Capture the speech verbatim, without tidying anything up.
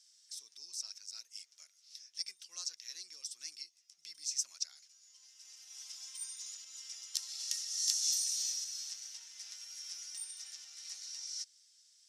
एक सौ दो सात हजार एक पर। लेकिन थोड़ा सा ठहरेंगे और सुनेंगे बीबीसी समाचार।